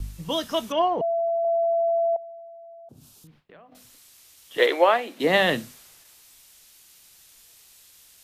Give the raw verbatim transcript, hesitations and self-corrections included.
Bullet Club Gold. Jay White, yeah.